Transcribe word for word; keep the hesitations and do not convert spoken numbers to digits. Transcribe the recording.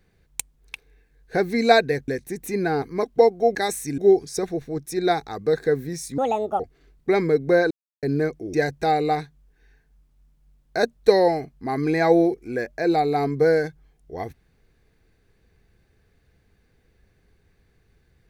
Xevi la ɖe le titina mekpɔ goga si go seƒoƒoti la abe xevi siwo le ŋgɔ kple megbe ene o. Esia ta la, etɔ mamlɛawo le elalam be wòav